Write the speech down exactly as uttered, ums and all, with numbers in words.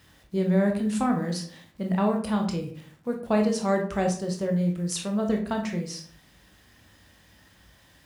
The American farmers in our county were quite as hard-pressed as their neighbors from other countries.